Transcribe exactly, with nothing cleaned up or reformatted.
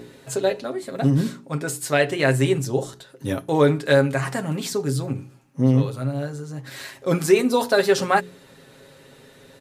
so leid, glaube ich, oder? Mhm. Und das zweite ja Sehnsucht. Ja. Und ähm, da hat er noch nicht so gesungen. Mhm. So, sondern, und Sehnsucht habe ich ja schon mal